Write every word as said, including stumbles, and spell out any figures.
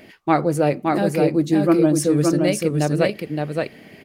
Mark was like, Mark was okay, like, would you okay, run around Silverstone naked? And I was like, and I was like,